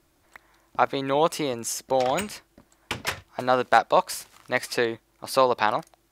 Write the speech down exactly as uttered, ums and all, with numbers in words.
I've been naughty and spawned another bat box next to a solar panel.